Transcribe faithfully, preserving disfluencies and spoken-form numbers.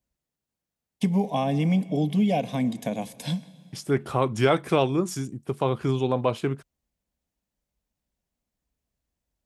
Ki bu alemin olduğu yer hangi tarafta? İşte ka- diğer krallığın siz ittifakınız olan başka bir